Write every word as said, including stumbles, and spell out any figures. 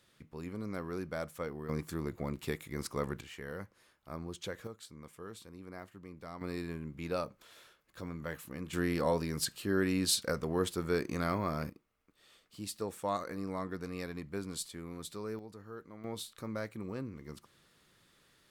people, even in that really bad fight where he only threw like one kick against Glover Teixeira, um, was check hooks in the first. And even after being dominated and beat up, coming back from injury, all the insecurities at the worst of it, you know, uh, he still fought any longer than he had any business to and was still able to hurt and almost come back and win against.